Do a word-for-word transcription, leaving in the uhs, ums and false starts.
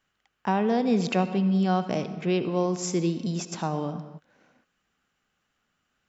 Arlen is dropping me off at Great World City East Tower.